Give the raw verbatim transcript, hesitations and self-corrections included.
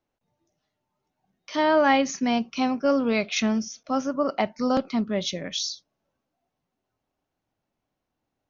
Catalysts make chemical reactions possible at low temperatures.